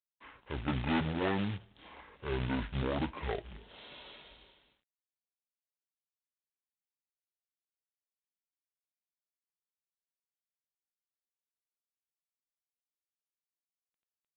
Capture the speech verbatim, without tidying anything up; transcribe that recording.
Have a good one, and there's more to come.